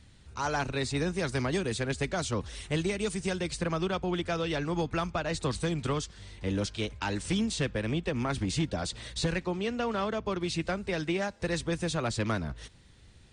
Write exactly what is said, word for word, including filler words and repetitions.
a las residencias de mayores, en este caso. El Diario Oficial de Extremadura ha publicado ya el nuevo plan para estos centros, en los que al fin se permiten más visitas. Se recomienda una hora por visitante al día, tres veces a la semana.